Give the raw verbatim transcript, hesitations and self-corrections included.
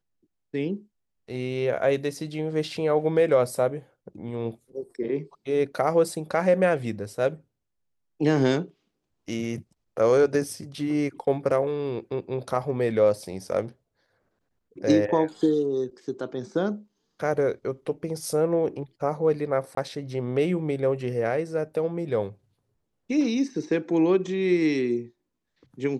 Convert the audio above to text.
sim, E aí decidi investir em algo melhor, sabe? Em um. ok. Porque carro, assim, carro é minha vida, sabe? Aham, E então eu decidi comprar um, um, um carro melhor, assim, sabe? e qual que você, que você tá pensando? Cara, eu tô pensando em carro ali na faixa de meio milhão de reais até um milhão. Que isso, você pulou de, de um